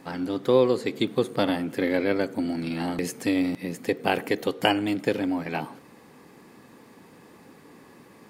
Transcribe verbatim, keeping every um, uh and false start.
Mandó todos los equipos para entregarle a la comunidad este, este parque totalmente remodelado.